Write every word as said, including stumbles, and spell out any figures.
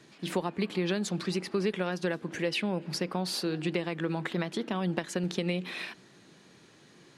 Il faut rappeler que les jeunes sont plus exposés que le reste de la population aux conséquences du dérèglement climatique. Une personne qui est née